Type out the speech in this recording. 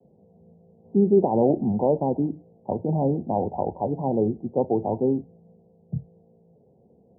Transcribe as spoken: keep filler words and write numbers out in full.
C J 大佬唔該快啲，頭先喺牛頭啟泰里跌咗部手機。